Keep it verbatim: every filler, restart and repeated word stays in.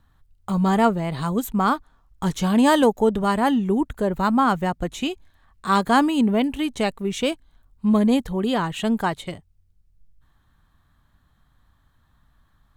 અમારા વેરહાઉસમાં અજાણ્યા લોકો દ્વારા લૂંટ કરવામાં આવ્યા પછી આગામી ઇન્વેન્ટરી ચેક વિશે મને થોડી આશંકા છે.